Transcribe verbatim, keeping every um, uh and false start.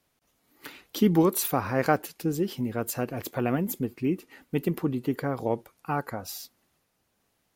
Kiburz verheiratete sich in ihrer Zeit als Parlamentsmitglied mit dem Politiker Rob Akers.